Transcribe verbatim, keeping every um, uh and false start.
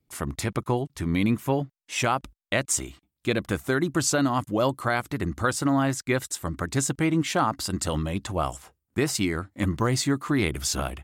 From typical to meaningful, shop Etsy. Get up to thirty percent off well-crafted and personalized gifts from participating shops until May twelfth. This year, embrace your creative side